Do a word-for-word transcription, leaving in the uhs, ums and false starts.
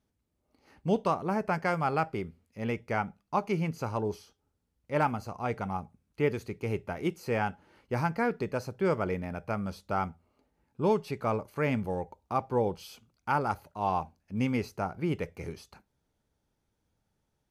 Mutta lähdetään käymään läpi. Eli Aki Hintsa halusi elämänsä aikana tietysti kehittää itseään, ja hän käytti tässä työvälineenä tämmöistä Logical Framework Approach L F A-nimistä viitekehystä.